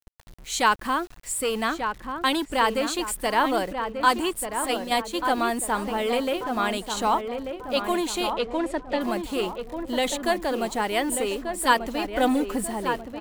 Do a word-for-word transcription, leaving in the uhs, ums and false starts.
शाखा, सेना आणि प्रादेशिक स्तरावर आधीच सैन्याची कमान सांभाळलेले माणेकशॉ, एकोणीसशे एकोणसत्तर मध्ये लष्कर कर्मचाऱ्यांचे सातवे प्रमुख झाले.